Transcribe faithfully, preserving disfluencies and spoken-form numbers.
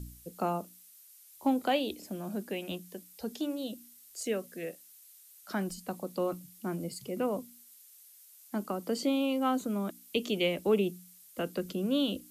とか、今回その福井に行った時に強く感じたことなんですけど、なんか私がその駅で降りた時に